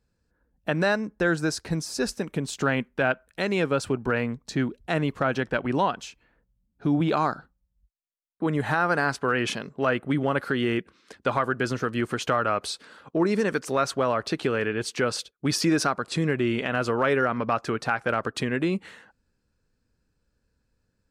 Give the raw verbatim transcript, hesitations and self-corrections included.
And then there's this consistent constraint that any of us would bring to any project that we launch: who we are. When you have an aspiration, like we want to create the Harvard Business Review for startups, or even if it's less well articulated, it's just we see this opportunity, and as a writer, I'm about to attack that opportunity.